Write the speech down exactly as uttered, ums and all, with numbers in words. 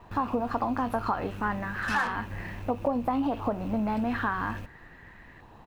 ค่ะคุณลูกค้าต้องการจะขอรีฟันนะคะรบกวนแจ้งเหตุผลนิดนึงได้ไหมคะ